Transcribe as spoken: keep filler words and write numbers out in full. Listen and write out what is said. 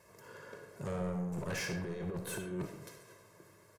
um, I should be able to